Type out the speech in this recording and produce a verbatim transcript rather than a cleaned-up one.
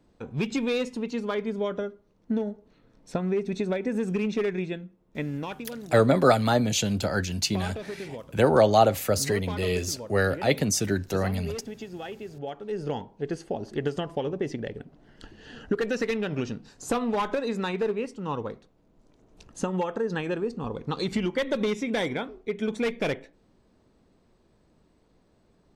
Which waste which is white is water? No. Some waste which is white is this green shaded region. And not even I remember on my mission to Argentina, there were a lot of frustrating days where I considered throwing in the waste which is white is water is wrong. It is false. It does not follow the basic diagram. Look at the second conclusion. Some water is neither waste nor white. Some water is neither waste nor white. Now, if you look at the basic diagram, it looks like correct.